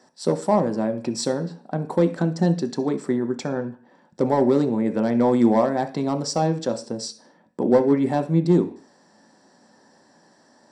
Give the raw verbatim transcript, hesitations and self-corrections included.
So far as I am concerned, I'm quite contented to wait for your return, the more willingly that I know you are acting on the side of justice. But what would you have me do?"